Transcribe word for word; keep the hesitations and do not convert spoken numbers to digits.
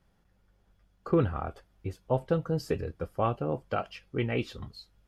Koenraad is often considered the father of Dutch Renaissance.